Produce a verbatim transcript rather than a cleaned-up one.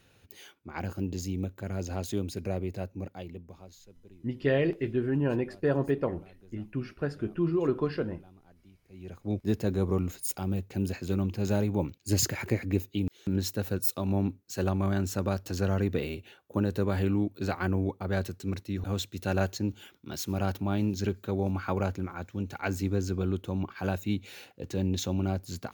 Michael est devenu un expert en pétanque. Il touche presque toujours le cochonnet. مستفጽሞም ሰላማውያን ሰባት ተዘራሪበ ኮነ ተባሂሉ ዝዓነው አብያተ ትምህርቲ ሆስፒታላትን መስመራት ማይን ዝርከቦ ማሕበራት ልምዓት ውን ተዓዚበ ዝበሉቶም ሓላፊ እተን ሰሙናት